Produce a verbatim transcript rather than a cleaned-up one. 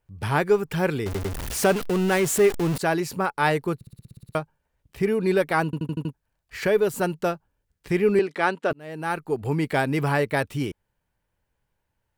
भागवथरले सन् उन्नाइस सय उन्चालिसमा आएको थिरुनिलकान्तन शैव सन्त थिरुनिलकान्त नयनारको भूमिका निभाएका थिए।